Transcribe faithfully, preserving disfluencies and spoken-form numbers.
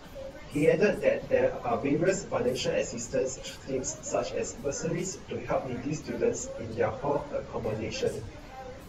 He added that there are various financial assistance schemes such as bursaries to help needy students in their hall accommodation.